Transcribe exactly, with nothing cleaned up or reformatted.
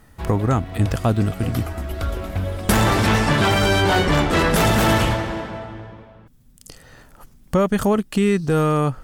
program انتقاد نقدي. په پیښور کې د